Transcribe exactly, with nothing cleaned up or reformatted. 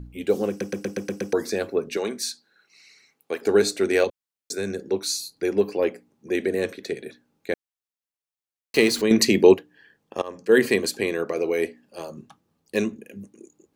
You don't want to, for example, at joints, like the wrist or the elbow, then it looks, they look like they've been amputated. Okay. Case, Wayne Thiebaud, um, very famous painter, by the way, um, and